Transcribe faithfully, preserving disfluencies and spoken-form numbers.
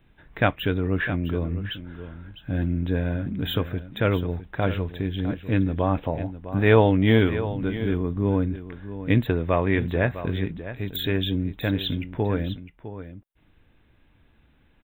capture the Russian capture guns, the Russian guns and uh, they suffered uh, terrible suffered casualties, terrible casualties in, in, the battle. in the battle. They all knew they all that knew they were going, they were going into the Valley of Death, as it, death, it says in Tennyson's poem. poem.